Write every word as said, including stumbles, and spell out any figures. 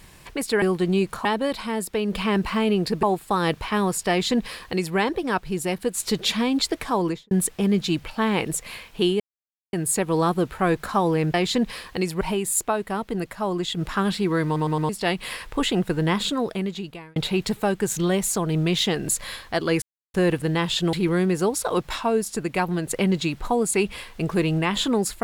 Mister Elder New Abbott has been campaigning to build a coal-fired power station and is ramping up his efforts to change the coalition's energy plans. He and several other pro-coal M Ps and his he spoke up in the coalition party room on, on Tuesday, pushing for the National Energy Guarantee to focus less on emissions. At least a third of the National Energy Room is also opposed to the government's energy policy, including Nationals